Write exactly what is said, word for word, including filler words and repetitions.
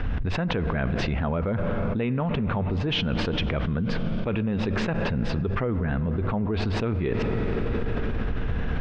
The center of gravity, however, lay not in composition of such a government, but in its acceptance of the program of the Congress of Soviets.